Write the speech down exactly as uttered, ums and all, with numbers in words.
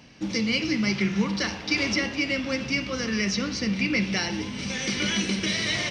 Montenegro y Michael Murta, quienes ya tienen buen tiempo de relación sentimental.